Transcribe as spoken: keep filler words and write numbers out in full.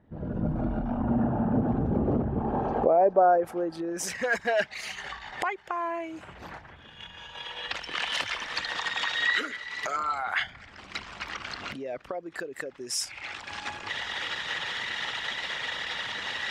Bye bye, Fridges. Bye bye. Ah. Yeah, I probably could have cut this.